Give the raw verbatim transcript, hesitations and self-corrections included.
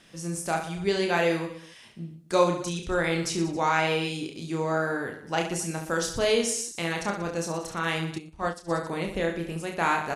and stuff, you really got to go deeper into why you're like this in the first place. And I talk about this all the time, doing parts work, going to therapy, things like that.